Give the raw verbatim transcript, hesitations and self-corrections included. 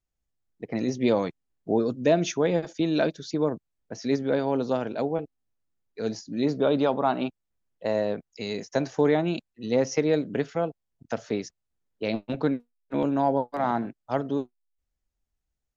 ده كان الاس بي اي. وقدام شويه في الاي تو سي برضه، بس الاس بي اي هو اللي ظهر الاول. الاس بي اي دي عباره عن ايه؟ ستاند فور يعني اللي هي سيريال بريفرال انترفيس. يعني ممكن نقول ان هو عباره عن هاردوير